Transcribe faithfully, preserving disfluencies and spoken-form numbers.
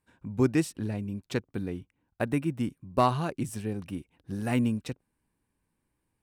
Buddhist ꯂꯥꯏꯅꯤꯡ ꯆꯠꯄ ꯂꯩ ꯑꯗꯒꯤꯗꯤ ꯚꯍꯥ ꯏꯖꯔꯦꯜꯒꯤ ꯂꯥꯏꯅꯤꯡ ꯆꯠ